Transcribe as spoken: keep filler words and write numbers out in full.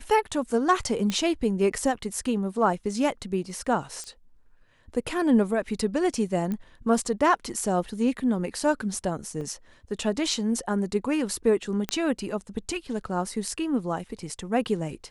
effect of the latter in shaping the accepted scheme of life is yet to be discussed. The canon of reputability, then, must adapt itself to the economic circumstances, the traditions and the degree of spiritual maturity of the particular class whose scheme of life it is to regulate.